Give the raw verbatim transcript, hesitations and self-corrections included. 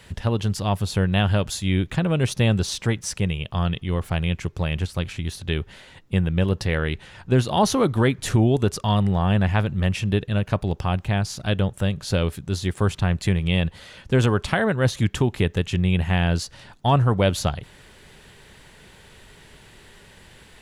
intelligence officer, now helps you kind of understand the straight skinny on your financial plan, just like she used to do in the military. There's also a great tool that's online. I haven't mentioned it in a couple of podcasts, I don't think. So if this is your first time tuning in, there's a retirement rescue toolkit that Janine has on her website.